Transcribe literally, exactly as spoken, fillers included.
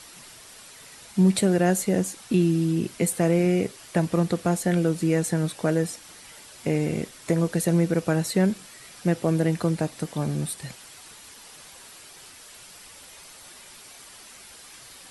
Muchas gracias y estaré tan pronto pasen los días en los cuales eh, tengo que hacer mi preparación, me pondré en contacto con usted.